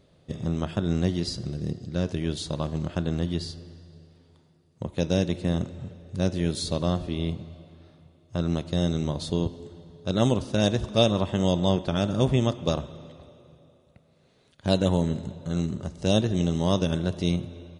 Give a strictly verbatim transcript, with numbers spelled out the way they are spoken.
المحل النجس الذي لا تجوز الصلاة في المحل النجس، وكذلك لا تجوز الصلاة في المكان المغصوب. الأمر الثالث قال رحمه الله تعالى أو في مقبرة، هذا هو من الثالث من المواضع التي